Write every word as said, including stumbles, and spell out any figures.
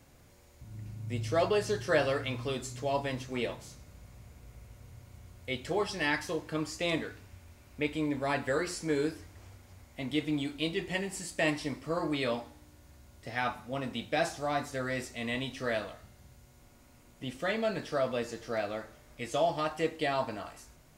The Trailblazer trailer includes twelve inch wheels. A torsion axle comes standard, making the ride very smooth and giving you independent suspension per wheel to have one of the best rides there is in any trailer. The frame on the Trailblazer trailer is all hot dip galvanized,